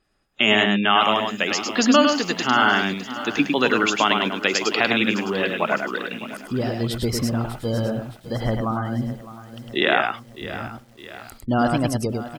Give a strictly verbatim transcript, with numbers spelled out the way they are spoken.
and not on Facebook. Because most of the time, the people that are responding on Facebook haven't even read what I've written. Yeah, they're just basing it off the, the headline. Yeah, yeah, yeah. No, I think that's a good one.